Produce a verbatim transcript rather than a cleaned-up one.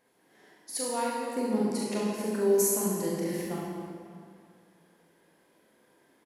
So why would they want to drop the gold standard if not?